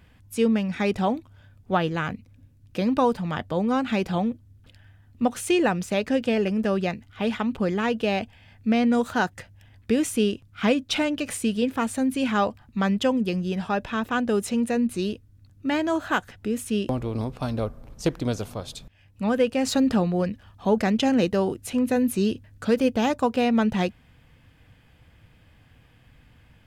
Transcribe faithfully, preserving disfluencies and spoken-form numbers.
照明系統、圍欄、警報同埋保安系統。穆斯林社區嘅領導人喺坎培拉嘅 Manohak 表示，喺槍擊事件發生之後，民眾仍然害怕返到清真寺。Manohak 表示，我哋嘅信徒們好緊張嚟到清真寺，佢哋第一個嘅問題。